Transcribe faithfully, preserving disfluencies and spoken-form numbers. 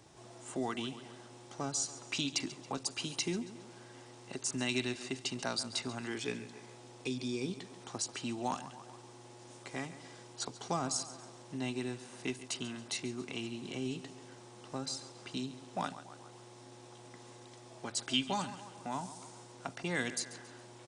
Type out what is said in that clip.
forty plus P two. What's P two? It's negative fifteen thousand two hundred eighty-eight plus P one. Okay? So plus negative fifteen thousand two hundred eighty-eight plus P one. What's P one? Well, up here it's